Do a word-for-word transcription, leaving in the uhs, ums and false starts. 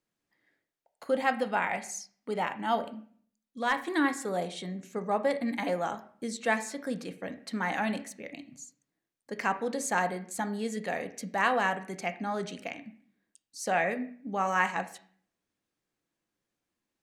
could have the virus without knowing. Life in isolation for Robert and Ayla is drastically different to my own experience. The couple decided some years ago to bow out of the technology game. So, while I have th-